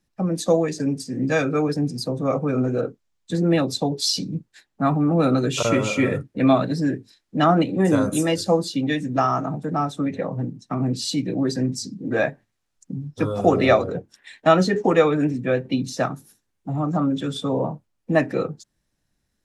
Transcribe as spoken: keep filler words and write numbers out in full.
他们抽卫生纸，你知道有时候卫生纸抽出来会有那个，就是没有抽齐，然后后面会有那个屑屑，呃、有没有？就是然后你因为你一没抽齐，你就一直拉，然后就拉出一条很长很细的卫生纸，对不对？嗯，就破掉的。呃、然后那些破掉卫生纸就在地上，然后他们就说那个